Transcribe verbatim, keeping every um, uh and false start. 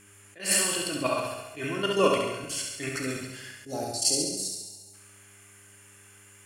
As noted above, immunoglobulins include light chains,